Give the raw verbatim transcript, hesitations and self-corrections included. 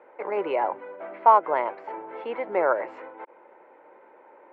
radio, fog lamps, heated mirrors.